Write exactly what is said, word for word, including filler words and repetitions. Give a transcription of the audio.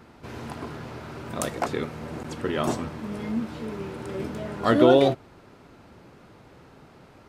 I like it too. It's pretty awesome. Our goal